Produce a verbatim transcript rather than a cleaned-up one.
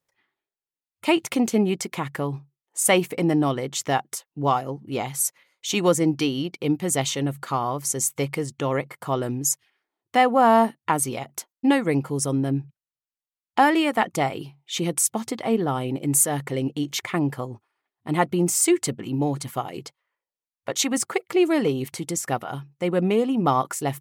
Kate continued to cackle, safe in the knowledge that, while, yes, she was indeed in possession of calves as thick as Doric columns, there were, as yet, no wrinkles on them. Earlier that day, she had spotted a line encircling each cankle and had been suitably mortified, but she was quickly relieved to discover they were merely marks left